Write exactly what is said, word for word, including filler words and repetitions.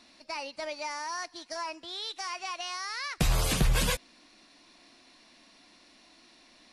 तारी तो बजाओ कीको आंटी, कहाँ जा रहे हो?